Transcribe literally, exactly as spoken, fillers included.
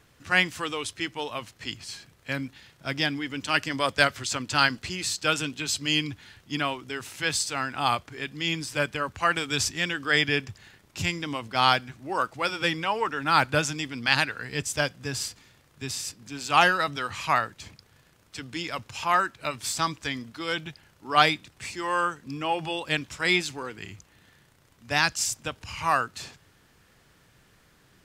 praying for those people of peace. And again, we've been talking about that for some time. Peace doesn't just mean, you know, their fists aren't up. It means that they're a part of this integrated kingdom of God work. Whether they know it or not doesn't even matter. It's that this, this desire of their heart to be a part of something good, right, pure, noble, and praiseworthy. That's the part